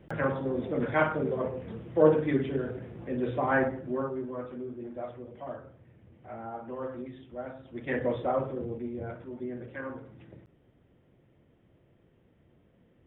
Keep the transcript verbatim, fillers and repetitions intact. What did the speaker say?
Council is going to have to look for the future and decide where we want to move the industrial park. Uh, north, east, west, we can't go south or we'll be, uh, we'll be in the county.